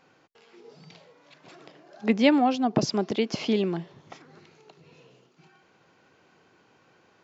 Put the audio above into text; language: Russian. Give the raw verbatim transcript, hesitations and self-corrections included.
где можно посмотреть фильмы